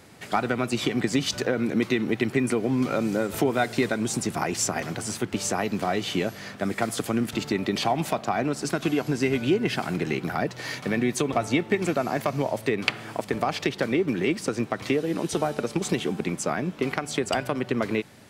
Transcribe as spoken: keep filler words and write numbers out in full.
Gerade wenn man sich hier im Gesicht ähm, mit, dem, mit dem Pinsel rum ähm, vorwerkt hier, dann müssen sie weich sein. Und das ist wirklich seidenweich hier. Damit kannst du vernünftig den, den Schaum verteilen. Und es ist natürlich auch eine sehr hygienische Angelegenheit. Denn wenn du jetzt so einen Rasierpinsel dann einfach nur auf den, auf den Waschtisch daneben legst, da sind Bakterien und so weiter, das muss nicht unbedingt sein. Den kannst du jetzt einfach mit dem Magnet